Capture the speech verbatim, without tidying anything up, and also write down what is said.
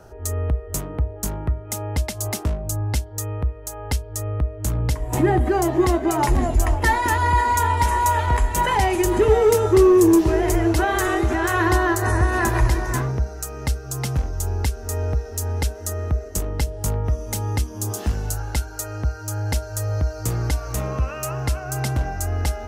Let's go, Papa. Begging to where my God.